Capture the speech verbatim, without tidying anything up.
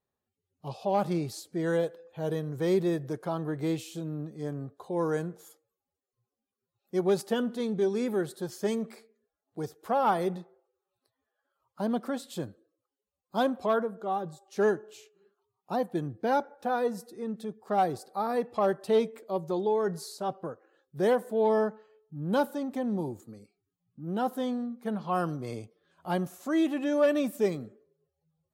A haughty spirit had invaded the congregation in Corinth. It was tempting believers to think with pride, I'm a Christian. I'm part of God's church. I've been baptized into Christ. I partake of the Lord's Supper. Therefore, nothing can move me. Nothing can harm me. I'm free to do anything.